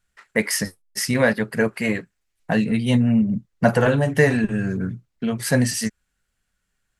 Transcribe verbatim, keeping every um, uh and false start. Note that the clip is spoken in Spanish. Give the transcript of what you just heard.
excesivas. Yo creo que alguien, naturalmente el club se necesita